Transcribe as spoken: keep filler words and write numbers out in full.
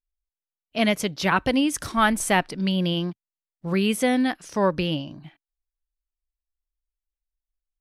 And it's a Japanese concept meaning reason for being.